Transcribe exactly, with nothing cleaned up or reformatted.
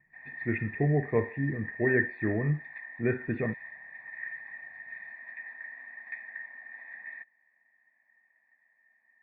Zwischen Tomographie und Projektion lässt sich am